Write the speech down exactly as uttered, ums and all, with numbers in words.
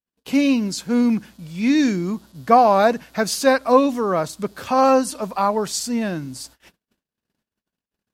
kings whom you, God, have set over us because of our sins.